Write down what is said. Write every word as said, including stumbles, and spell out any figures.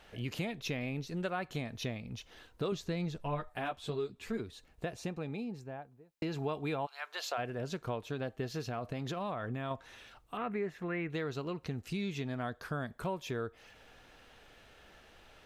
you can't change and that I can't change. Those things are absolute truths. That simply means that this is what we all have decided as a culture, that this is how things are. Now, obviously, there is a little confusion in our current culture